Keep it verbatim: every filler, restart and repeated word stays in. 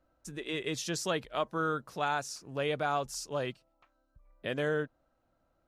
it's just like upper class layabouts, like, and they're